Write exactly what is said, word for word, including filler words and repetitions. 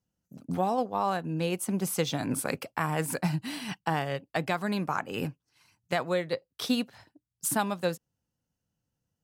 Walla Walla made some decisions, like as a, a governing body, that would keep some of those